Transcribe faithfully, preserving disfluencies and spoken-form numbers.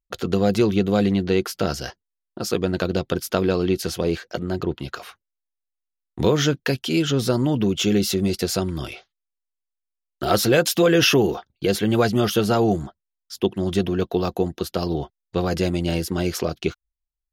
кто доводил едва ли не до экстаза, особенно когда представлял лица своих одногруппников. Боже, какие же зануды учились вместе со мной. «Наследство лишу, если не возьмешься за ум», — стукнул дедуля кулаком по столу, выводя меня из моих сладких.